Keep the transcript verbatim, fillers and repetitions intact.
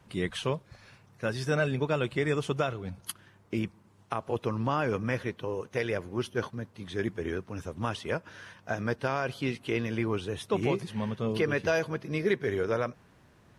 εκεί έξω. Και θα ζήσετε ένα ελληνικό καλοκαίρι εδώ στο Ντάρουιν. Η... Από τον Μάιο μέχρι το τέλη Αυγούστου έχουμε την ξερή περίοδο που είναι θαυμάσια. Ε, μετά αρχίζει και είναι λίγο ζεστή. Το πότισμα με το... Και μετά έχουμε την υγρή περίοδο. Αλλά